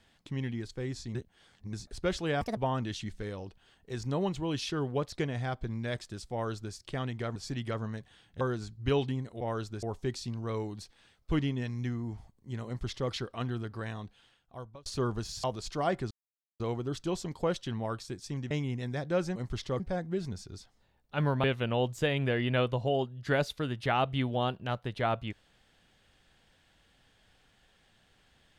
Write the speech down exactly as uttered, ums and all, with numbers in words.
community is facing, especially after the bond issue failed, is no one's really sure what's going to happen next as far as this county government, city government, as far as building or as this or fixing roads, putting in new, you know, infrastructure under the ground. Our bus service, while the strike is over, there's still some question marks that seem to be hanging, and that does infrastructure impact businesses. I'm reminded of an old saying there, you know, the whole dress for the job you want, not the job you